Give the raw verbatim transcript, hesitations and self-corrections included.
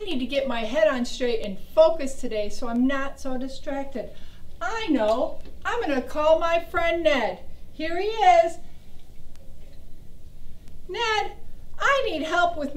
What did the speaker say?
I need to get my head on straight and focus today so I'm not so distracted. I know. I'm going to call my friend Ned. Here he is. Ned, I need help with